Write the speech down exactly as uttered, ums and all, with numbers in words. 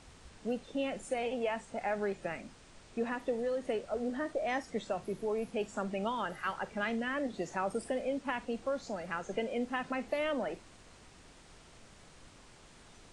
We can't say yes to everything. You have to really say, oh, you have to ask yourself before you take something on, how can I manage this? How is this going to impact me personally? How is it going to impact my family?